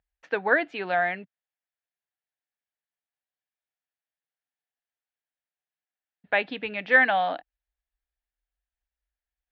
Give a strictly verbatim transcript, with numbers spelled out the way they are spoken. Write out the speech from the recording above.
the words you learn, by keeping a journal.